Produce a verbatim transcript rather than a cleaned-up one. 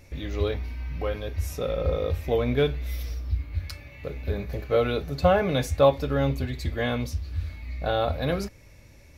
usually when it's uh, flowing good. But I didn't think about it at the time, and I stopped at around thirty-two grams, uh, and it was